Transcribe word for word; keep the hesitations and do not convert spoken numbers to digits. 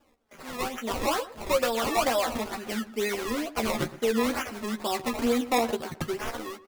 What? For the one that I was in season three, and then season four, season four to season two.